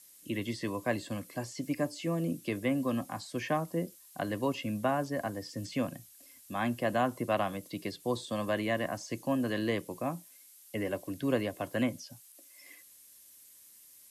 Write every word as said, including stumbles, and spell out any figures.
I registri vocali sono classificazioni che vengono associate alle voci in base all'estensione, ma anche ad altri parametri che possono variare a seconda dell'epoca e della cultura di appartenenza.